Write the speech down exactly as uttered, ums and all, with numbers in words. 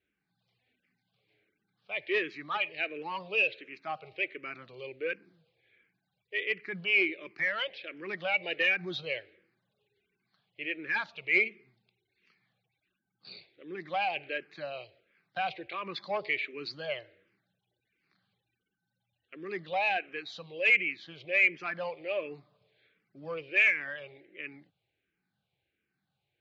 Fact is, you might have a long list if you stop and think about it a little bit. It could be a parent. I'm really glad my dad was there. He didn't have to be. I'm really glad that uh, Pastor Thomas Corkish was there. I'm really glad that some ladies whose names I don't know were there and, and